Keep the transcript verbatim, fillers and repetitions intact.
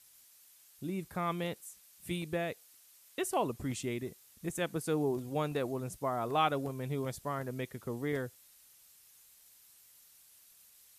Leave comments, feedback. It's all appreciated. This episode was one that will inspire a lot of women who are aspiring to make a career